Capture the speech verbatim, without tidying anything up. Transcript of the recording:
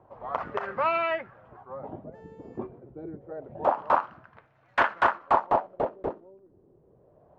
Stand by. That's right. It's better than trying to play.